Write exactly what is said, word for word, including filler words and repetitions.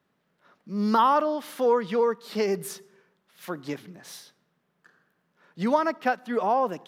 Model for your kids forgiveness. You want to cut through all the